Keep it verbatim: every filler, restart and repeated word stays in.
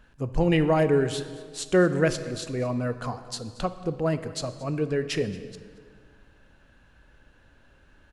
The Pony Riders stirred restlessly on their cots and tucked the blankets up under their chins.